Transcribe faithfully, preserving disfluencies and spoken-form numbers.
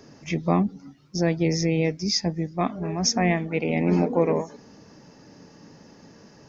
Djibouti zageze Addis Abeba mu masaha ya mbere ya nimugoroba